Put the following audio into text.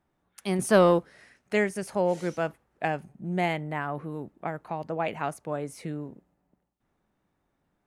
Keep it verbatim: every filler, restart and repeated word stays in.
And so there's this whole group of, of men now who are called the White House Boys, who